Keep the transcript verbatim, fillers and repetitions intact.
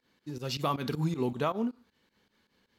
zažíváme druhý lockdown